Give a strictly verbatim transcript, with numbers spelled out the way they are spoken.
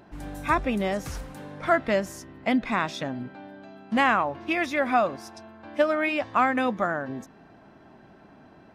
happiness, purpose, and passion. Now, here's your host, Hillary Arno Burns.